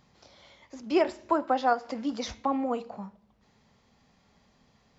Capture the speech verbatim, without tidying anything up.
сбер спой пожалуйста видишь в помойку